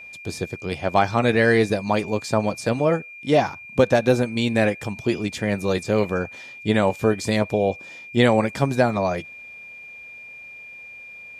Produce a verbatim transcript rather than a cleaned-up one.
specifically. Have I hunted areas that might look somewhat similar? Yeah, but that doesn't mean that it completely translates over. You know, for example, you know, when it comes down to like